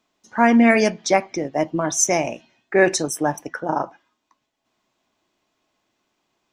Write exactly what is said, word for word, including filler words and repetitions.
Primary objective at Marseille, Goethals left the club.